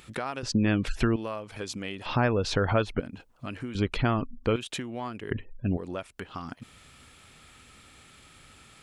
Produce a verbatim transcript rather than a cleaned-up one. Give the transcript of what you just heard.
goddess nymph through love has made Hylas her husband, on whose account those two wandered and were left behind.